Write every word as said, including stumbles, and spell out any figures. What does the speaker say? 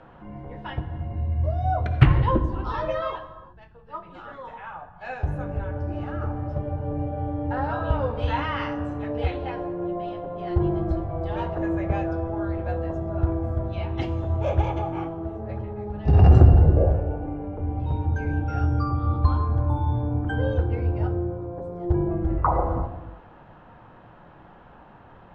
You're fine. Woo! I know. So oh, no. That goes oh, me knocked out. Oh, something knocked me out. Oh, oh that. You may have, you may have, yeah, needed to duck. Because I got worried about those bugs. Yeah. Okay, open it up. There you go. Uh-huh. There you go.